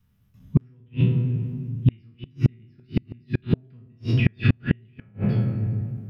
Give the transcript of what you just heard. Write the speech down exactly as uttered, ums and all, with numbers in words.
Aujourd'hui, les offices et les sociétés se trouvent dans des situations très différentes.